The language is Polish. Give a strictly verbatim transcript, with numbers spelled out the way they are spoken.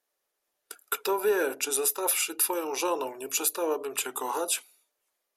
Kto wie, czy zostawszy twoją żoną, nie przestałabym cię kochać?